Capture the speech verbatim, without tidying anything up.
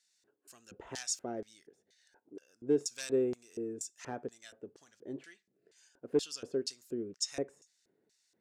from the past five years. This vetting is happening at the point of entry. Officials are searching through text,